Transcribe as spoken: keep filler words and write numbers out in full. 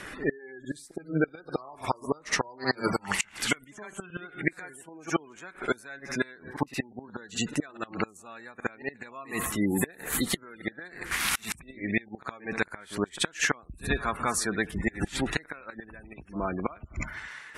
e, risklerinde de daha fazla çoğalmaya neden olacaktır. Birkaç, birkaç sonucu olacak. Özellikle Putin burada ciddi anlamda zayiat vermeye devam ettiğinde iki bölgede ciddi bir mukavemetle karşılaşacak. Şu an Kafkasya'daki direnişin tekrar alevlenme ihtimali var.